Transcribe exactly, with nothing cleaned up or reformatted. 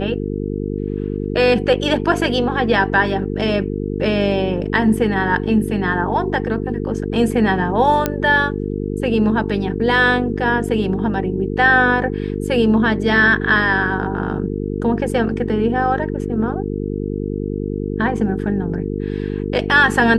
Este, y después seguimos allá, para allá, eh, eh, a Ensenada, Ensenada Honda, creo que es la cosa. Ensenada Honda, seguimos a Peñas Blancas, seguimos a Maringuitar, seguimos allá a, ¿cómo es que se llama? ¿Qué te dije ahora que se llamaba? Ay, se me fue el nombre. Eh, ah, San